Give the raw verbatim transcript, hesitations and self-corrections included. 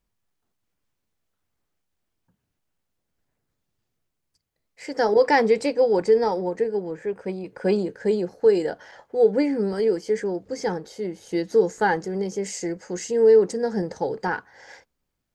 是的，我感觉这个我真的，我这个我是可以可以可以会的。我为什么有些时候不想去学做饭，就是那些食谱，是因为我真的很头大。